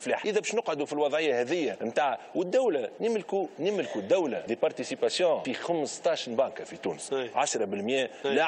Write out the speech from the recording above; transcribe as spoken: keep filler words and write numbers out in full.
فلاح. اذا باش نقعدوا في الوضعيه هذه نتاع والدوله نملكوا نملكوا الدوله دي بارتيسيباسيون في خمسطاش بنكه في تونس عشرة بالمئة.